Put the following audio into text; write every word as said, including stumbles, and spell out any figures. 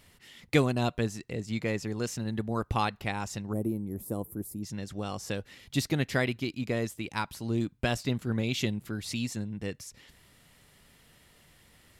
going up as as you guys are listening to more podcasts and readying yourself for season as well. So just going to try to get you guys the absolute best information for season that's